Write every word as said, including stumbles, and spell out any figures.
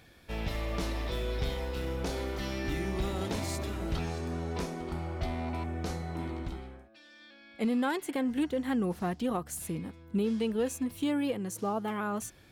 In den neunzigern blüht in Hannover die Rockszene. Neben den Größen Fury and the Slaughterhouse